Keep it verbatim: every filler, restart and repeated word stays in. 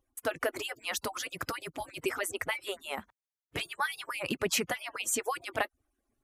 столько древние, что уже никто не помнит их возникновения. Принимаемые и почитаемые сегодня про...